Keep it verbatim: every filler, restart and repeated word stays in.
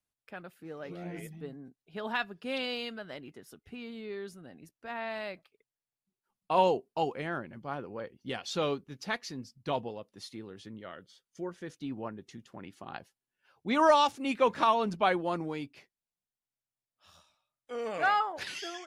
kind of feel like right. he's been, he'll have a game and then he disappears and then he's back. Oh, oh, Aaron. And by the way, yeah. So the Texans double up the Steelers in yards, four fifty-one to two twenty-five. We were off Nico Collins by one week. No, don't